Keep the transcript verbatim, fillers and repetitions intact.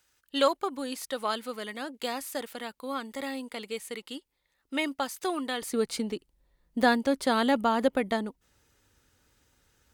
లోపభూయిష్ట వాల్వ్ వలన గ్యాస్ సరఫరాకు అంతరాయం కలిగేసరికి మేం పస్తు ఉండాల్సి వచ్చింది, దాంతో చాలా బాధపడ్డాను.